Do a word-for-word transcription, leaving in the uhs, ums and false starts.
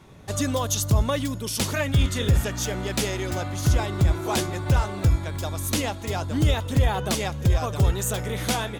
Одиночество мою душу хранители. Зачем я верил обещаниям вами данным, когда вас нет рядом? Нет рядом, нет рядом. В погоне за грехами